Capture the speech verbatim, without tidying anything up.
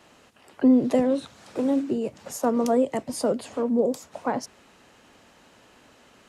And there's gonna be some of the episodes for Wolf Quest.